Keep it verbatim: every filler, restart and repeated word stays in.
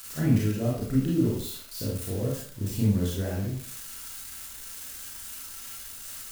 Ranger got the pedoodles, said Ford with humorous gravity.